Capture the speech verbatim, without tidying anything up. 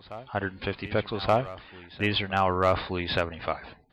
one hundred fifty pixels high. These are now roughly seventy-five.